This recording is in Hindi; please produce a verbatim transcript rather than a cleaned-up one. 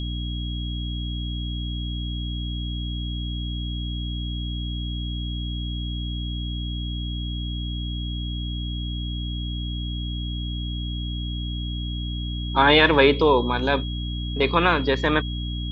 हाँ यार, वही तो मतलब देखो ना, जैसे मैं